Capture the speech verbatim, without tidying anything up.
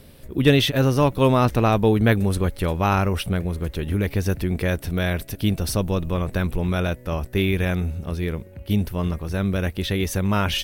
Ugyanis ez az alkalom általában úgy megmozgatja a várost, megmozgatja a gyülekezetünket, mert kint a szabadban, a templom mellett a téren azért kint vannak az emberek, és egészen más